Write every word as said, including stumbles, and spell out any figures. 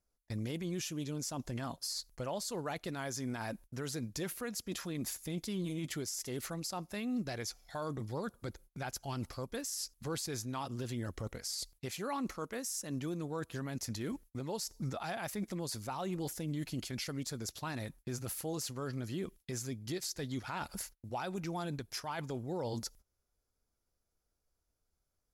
and maybe you should be doing something else. But also recognizing that there's a difference between thinking you need to escape from something that is hard work, but that's on purpose, versus not living your purpose. If you're on purpose and doing the work you're meant to do, the most, I think the most valuable thing you can contribute to this planet is the fullest version of you, is the gifts that you have. Why would you want to deprive the world